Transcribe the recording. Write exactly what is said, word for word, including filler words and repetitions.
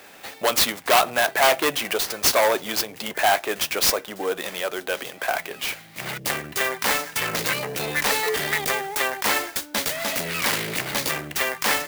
Once you've gotten that package, you just install it using dpackage just like you would any other Debian package.